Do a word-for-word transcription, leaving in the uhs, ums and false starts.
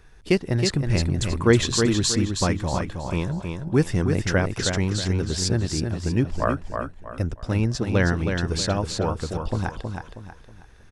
Kit and his companions were graciously received by God, and with him they trapped the streams in the vicinity of the New Park and the plains of Laramie to the south fork of the Platte.